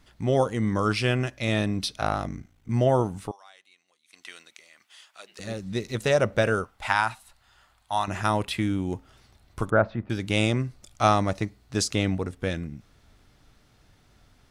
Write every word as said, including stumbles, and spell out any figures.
more immersion and um, more variety in what you can do in the game. Uh, if they had a better path on how to progress you through the game, um, I think this game would have been